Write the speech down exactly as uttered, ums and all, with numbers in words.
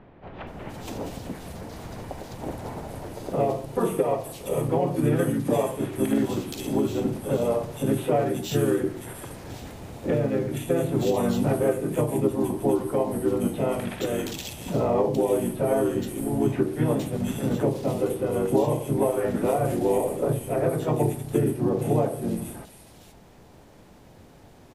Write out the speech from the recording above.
Uh, first off, uh, going through the interview process for me was, was an, uh, an exciting period and an extensive one. And I've had a couple different reporters call me during the time and say, uh, well, are you tired? What's your feelings? And, and a couple times I said, well, it's a lot of anxiety. Well, I, I had a couple of days to reflect. And